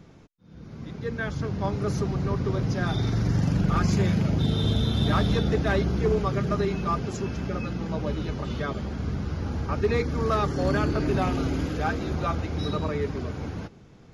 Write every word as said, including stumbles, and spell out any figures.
Indian national Congress മുന്നോട്ട് വെച്ച ആശയങ്ങൾ രാജ്യത്തിന്റെ ഐക്യവും അഖണ്ഡതയും കാത്തുസൂക്ഷിക്കണമെന്നുള്ള വലിയ പ്രഖ്യാപനം, അതിലേക്കുള്ള പോരാട്ടത്തിലാണ് രാജീവ് ഗാന്ധിക്ക് വിട പറയേണ്ടി വന്നത്.